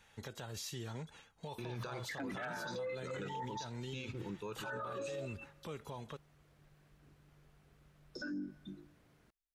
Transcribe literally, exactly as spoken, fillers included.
กระจายเสียงหัวข้อข่าวสำคัญสำหรับรายงานนี้มีดังนี้ท่านไบเดนเปิดกอง